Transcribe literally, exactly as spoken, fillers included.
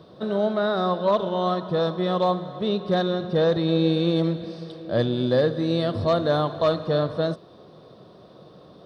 ما غرك بربك الكريم الذي خلقك فس